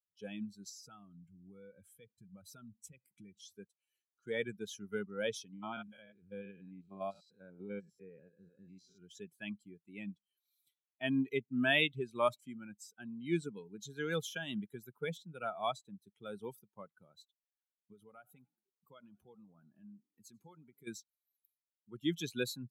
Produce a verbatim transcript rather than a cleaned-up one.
James's sound were affected by some tech glitch that created this reverberation. You might have heard it in his last uh, words there, uh, he sort of said thank you at the end. And it made his last few minutes unusable, which is a real shame, because the question that I asked him to close off the podcast was what I think quite an important one. And it's important because what you've just listened